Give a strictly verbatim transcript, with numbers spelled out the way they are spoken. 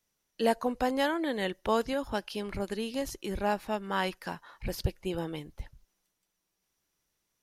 Le acompañaron en el podio Joaquim Rodríguez y Rafa Majka respectivamente.